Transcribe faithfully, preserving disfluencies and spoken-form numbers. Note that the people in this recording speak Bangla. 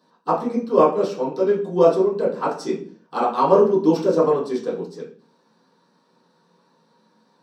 আপনি কিন্তু আপনার সন্তানের কুআচরণটা ঢাকছেন আর আমার উপর দোষটা চাপানোর চেষ্টা করছেন।